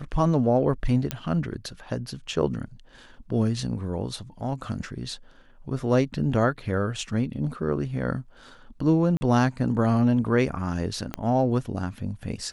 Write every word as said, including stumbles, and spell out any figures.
Upon the wall were painted hundreds of heads of children, boys and girls of all countries, with light and dark hair, straight and curly hair, blue and black and brown and gray eyes, and all with laughing faces.